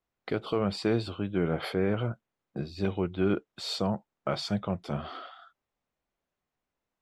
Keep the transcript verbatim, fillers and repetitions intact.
quatre-vingt-seize rue de la Fère, zéro deux, cent à Saint-Quentin